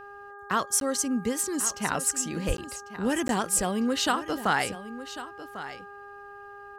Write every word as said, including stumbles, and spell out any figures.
Outsourcing business Outsourcing tasks you business hate. Tasks what about selling with Shopify? Selling with Shopify?